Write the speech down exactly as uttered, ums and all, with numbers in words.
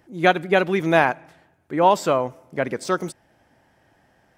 You got to you got to believe in that. But you also you got to get circumcised.